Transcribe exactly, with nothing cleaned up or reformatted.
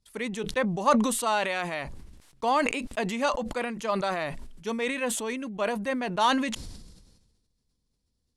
Fridge ਉੱਤੇ ਬਹੁਤ ਗੁੱਸਾ ਆ ਰਿਹਾ ਹੈ। ਕੌਣ ਇੱਕ ਅਜਿਹਾ ਉਪਕਰਣ ਚਾਹੁੰਦਾ ਹੈ ਜੋ ਮੇਰੀ ਰਸੋਈ ਨੂੰ ਬਰਫ਼ ਦੇ ਮੈਦਾਨ ਵਿੱਚ